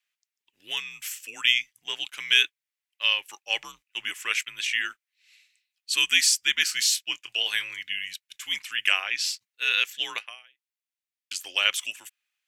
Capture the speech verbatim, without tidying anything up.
one forty level commit uh, for Auburn. He'll be a freshman this year. So they they basically split the ball handling duties between three guys uh, at Florida High, which is the lab school for